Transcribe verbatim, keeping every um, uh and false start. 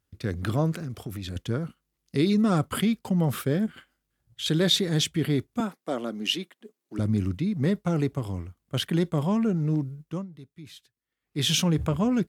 était un grand improvisateur. Et il m'a appris comment faire, se laisser inspirer pas par la musique ou la mélodie, mais par les paroles. Parce que les paroles nous donnent des pistes. Et ce sont les paroles